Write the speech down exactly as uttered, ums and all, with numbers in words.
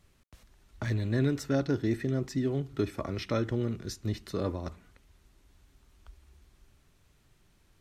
Eine nennenswerte Refinanzierung durch Veranstaltungen ist nicht zu erwarten.